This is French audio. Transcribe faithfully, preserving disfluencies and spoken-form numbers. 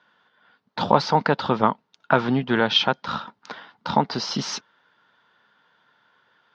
trois cent quatre-vingts avenue de la Châtre, trente-six